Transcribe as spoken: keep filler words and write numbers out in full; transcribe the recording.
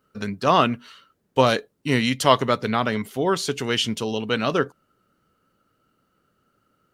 than done. But, you know, you talk about the Nottingham Forest situation to a little bit, and other